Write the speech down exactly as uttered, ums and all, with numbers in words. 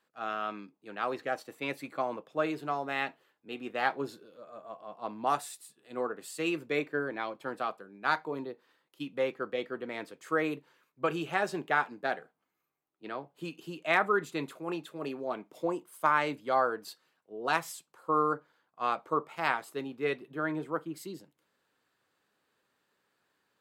Um, you know, now he's got Stefanski calling the plays and all that. Maybe that was a, a, a must in order to save Baker. And now it turns out they're not going to keep Baker. Baker demands a trade, but he hasn't gotten better. You know, he, he averaged in twenty twenty-one zero point five yards less per, uh, per pass than he did during his rookie season.